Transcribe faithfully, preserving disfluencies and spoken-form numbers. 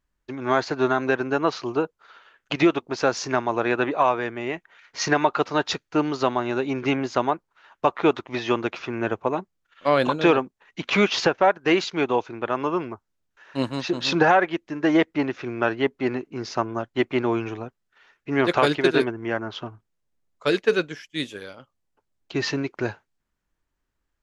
Bizim üniversite dönemlerinde nasıldı? Gidiyorduk mesela sinemalara ya da bir A V M'ye. Sinema katına çıktığımız zaman ya da indiğimiz zaman bakıyorduk vizyondaki filmlere falan. Aynen öyle. Atıyorum iki üç sefer değişmiyordu o filmler, anladın mı? Hı hı hı Şimdi, hı. şimdi her gittiğinde yepyeni filmler, yepyeni insanlar, yepyeni oyuncular. Bir Bilmiyorum, de takip kalite de edemedim bir yerden sonra. kalite de düştü iyice ya. Kesinlikle.